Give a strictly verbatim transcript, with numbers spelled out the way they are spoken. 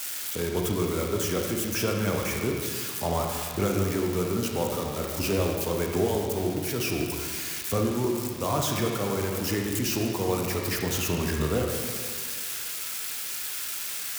E, batı bölgelerde sıcaklık yükselmeye başladı. Ama biraz önce vurguladığınız Balkanlar, Kuzey Avrupa ve Doğu Avrupa oldukça soğuk. Tabii bu daha sıcak havayla kuzeydeki soğuk havanın çatışması sonucunda da